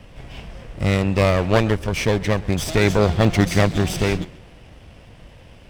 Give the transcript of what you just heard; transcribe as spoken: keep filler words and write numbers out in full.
and uh, wonderful show jumping stable, Hunter Jumper stable.